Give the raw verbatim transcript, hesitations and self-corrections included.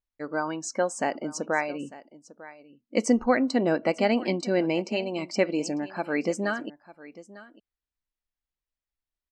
your growing skill set in sobriety. It's important to note that getting into and maintaining activities in recovery does not